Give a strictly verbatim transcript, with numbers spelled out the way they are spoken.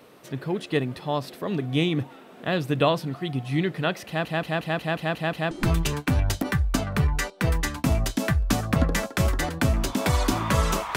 The coach getting tossed from the game as the Dawson Creek Junior Canucks cap cap cap cap cap cap cap cap.